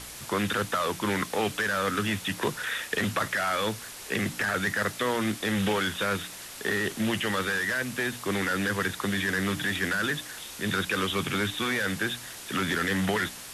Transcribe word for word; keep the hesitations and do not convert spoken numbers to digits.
contratado con un operador logístico, empacado en cajas de cartón, en bolsas eh, mucho más elegantes, con unas mejores condiciones nutricionales, mientras que a los otros estudiantes se los dieron en bolsas